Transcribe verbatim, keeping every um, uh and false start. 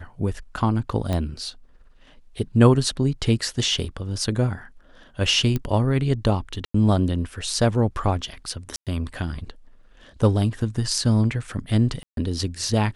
with conical ends. It noticeably takes the shape of a cigar, a shape already adopted in London for several projects of the same kind. The length of this cylinder from end to end is exactly